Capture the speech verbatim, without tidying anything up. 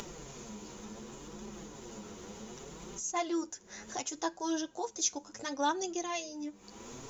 салют хочу такую же кофточку как на главной героине